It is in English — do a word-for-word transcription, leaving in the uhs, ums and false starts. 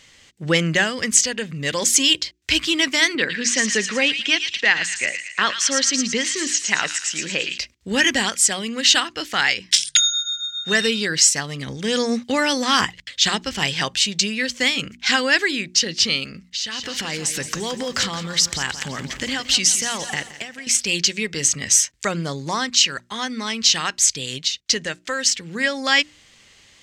Window instead of middle seat? Picking a vendor who sends a great gift basket? Outsourcing business tasks you hate? What about selling with Shopify? Whether you're selling a little or a lot, Shopify helps you do your thing, however you cha-ching. Shopify is the global commerce platform that helps you sell at every stage of your business. From the launch your online shop stage to the first real-life